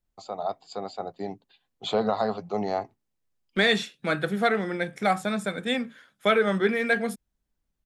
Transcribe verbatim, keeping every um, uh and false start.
مثلا قعدت سنة سنتين مش هيجرى حاجة في الدنيا يعني. ماشي، ما انت في فرق ما بين انك تطلع سنه سنتين، فرق ما بين انك مثلا